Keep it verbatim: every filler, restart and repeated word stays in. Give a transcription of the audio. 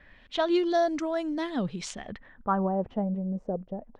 "Shall you learn drawing now?" he said, by way of changing the subject.